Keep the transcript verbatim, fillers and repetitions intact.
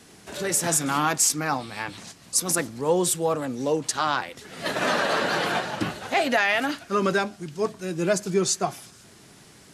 The place has an odd smell, man. It smells like rose water and low tide. Hey, Diana. Hello, madame. We bought the, the rest of your stuff.